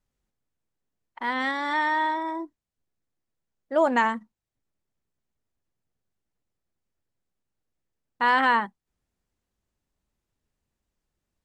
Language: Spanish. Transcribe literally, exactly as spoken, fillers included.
Ah, Luna. Ajá.